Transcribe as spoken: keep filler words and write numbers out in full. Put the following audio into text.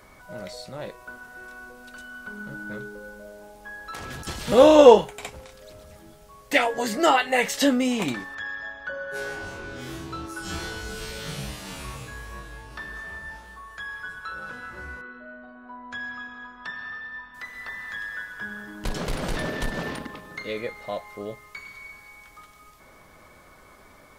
I want to snipe. Okay. Oh! That was not next to me! Yeah, get popped, fool.